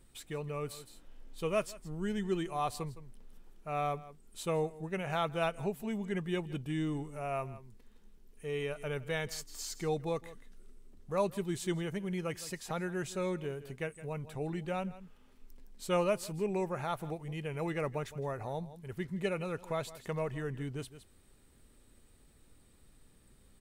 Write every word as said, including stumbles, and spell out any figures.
skill notes. So that's really, really awesome. Uh, so we're going to have that. Hopefully we're going to be able to do um, a, an advanced skill book relatively soon. We, I think we need like six hundred or so to, to get one totally done. So that's a little over half of what we need. I know we got a bunch more at home. And if we can get another quest to come out here and do this